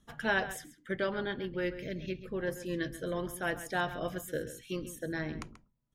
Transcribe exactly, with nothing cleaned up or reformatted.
clerks predominantly work in headquarters units alongside staff officers, hence the name.